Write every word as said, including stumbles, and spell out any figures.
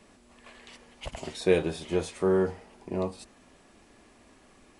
Like I said, this is just for, you know,